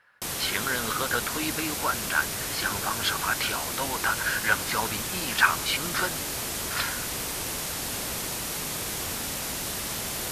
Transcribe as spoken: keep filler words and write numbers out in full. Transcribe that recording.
情人和他推杯换盏，想方设法挑逗他，让焦斌异常兴奋。